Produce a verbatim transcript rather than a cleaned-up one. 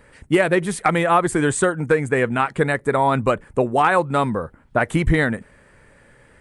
Yeah, they just, I mean, obviously there's certain things they have not connected on, but the wild number, I keep hearing it,